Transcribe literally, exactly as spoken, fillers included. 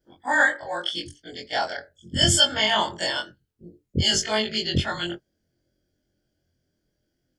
apart or keep them together. This amount then is going to be determined